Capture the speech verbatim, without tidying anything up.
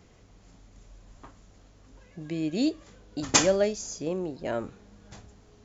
бери и делай семья